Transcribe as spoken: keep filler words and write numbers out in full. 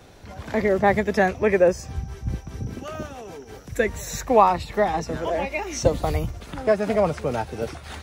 Okay, we're packing up the tent. Look at this. Whoa! It's like squashed grass over there. Oh my gosh. So funny. Guys, I think I want to swim after this.